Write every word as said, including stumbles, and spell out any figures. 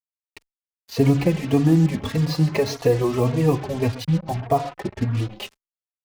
C'est le cas du domaine du Prinsenkasteel, aujourd'hui reconverti en parc public.